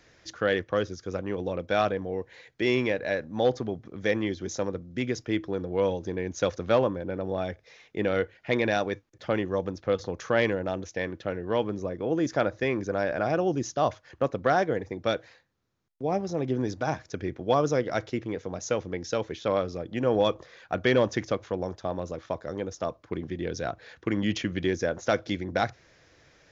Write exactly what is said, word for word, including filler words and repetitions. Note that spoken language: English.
creative process because I knew a lot about him, or being at, at multiple venues with some of the biggest people in the world, you know, in self-development. And I'm like, you know, hanging out with Tony Robbins' personal trainer and understanding Tony Robbins, like all these kind of things. And I, and I had all this stuff, not to brag or anything, but why wasn't I giving this back to people? Why was I, I keeping it for myself and being selfish? So I was like, you know what? I'd been on TikTok for a long time. I was like, fuck, I'm going to start putting videos out, putting YouTube videos out and start giving back